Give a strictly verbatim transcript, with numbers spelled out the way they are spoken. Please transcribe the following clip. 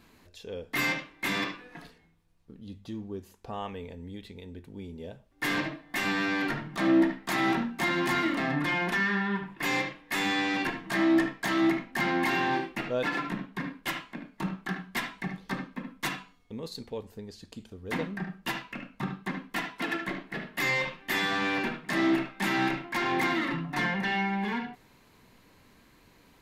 Uh, you do with palming and muting in between, yeah? But the most important thing is to keep the rhythm.